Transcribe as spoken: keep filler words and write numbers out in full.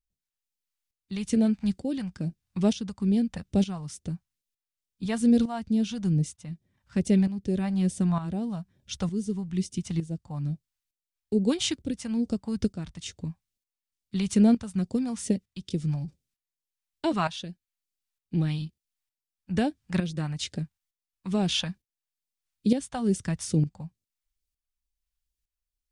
Лейтенант Николенко, ваши документы, пожалуйста. Я замерла от неожиданности, хотя минутой ранее сама орала, что вызову блюстителей закона. Угонщик протянул какую-то карточку. Лейтенант ознакомился и кивнул. А ваши? Мои. Да, гражданочка. Ваши. Я стала искать сумку.